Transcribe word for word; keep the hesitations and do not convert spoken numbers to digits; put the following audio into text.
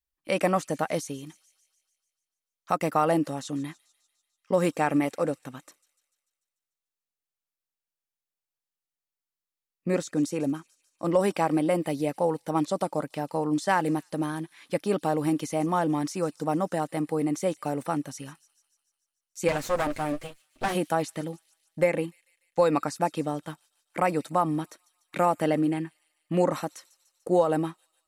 eikä nosteta esiin. Hakekaa lentoasunne. Lohikäärmeet odottavat. Myrskyn silmä on lohikäärmen lentäjiä kouluttavan sotakorkeakoulun säälimättömään ja kilpailuhenkiseen maailmaan sijoittuva nopeatempoinen seikkailufantasia. Siellä sodankäynti, lähitaistelu, veri, voimakas väkivalta, rajut vammat, raateleminen, murhat, kuolema,